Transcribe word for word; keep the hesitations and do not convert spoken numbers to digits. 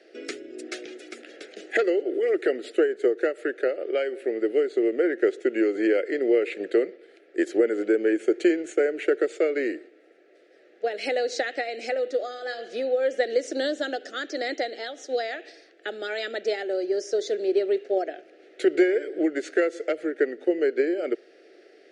Hello, welcome Straight Talk Africa, live from the Voice of America studios here in Washington. It's Wednesday, May thirteenth. I am Shaka Sali. Well, hello, Shaka, and hello to all our viewers and listeners on the continent and elsewhere. I'm Mariam Diallo, your social media reporter. Today, we'll discuss African comedy and